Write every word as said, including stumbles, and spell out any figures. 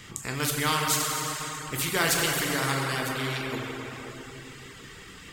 And let's be honest, if you guys can't figure out how to navigate